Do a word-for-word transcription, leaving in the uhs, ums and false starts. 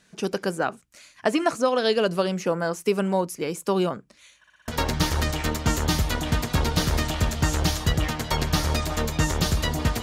שעות הכזב. אז אם נחזור לרגע לדברים שאומר סטיבן מודסלי, ההיסטוריון.